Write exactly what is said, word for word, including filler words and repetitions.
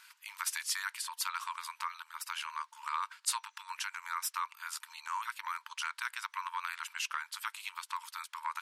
Inwestycje, jakie są cele horyzontalne miasta Zielona Góra, co po połączeniu miasta z gminą, jakie mamy budżety, jakie zaplanowana ilość mieszkańców, jakich inwestorów chcemy sprowadzać.